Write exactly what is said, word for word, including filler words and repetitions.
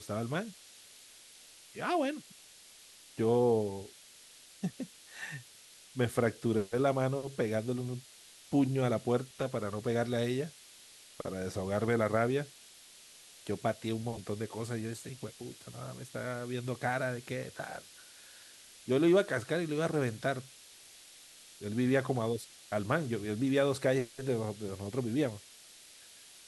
Estaba el man. Y, ah, bueno. Yo me fracturé la mano pegándole un puño a la puerta para no pegarle a ella, para desahogarme la rabia. Yo pateé un montón de cosas. Y yo decía, hijo de puta, no, me está viendo cara de qué tal. Yo lo iba a cascar y lo iba a reventar. Él vivía como a dos, al man, yo, él vivía a dos calles de donde nosotros vivíamos.